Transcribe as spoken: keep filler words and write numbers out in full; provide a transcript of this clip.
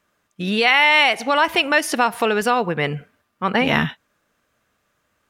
Yes. Well, I think most of our followers are women, aren't they? Yeah.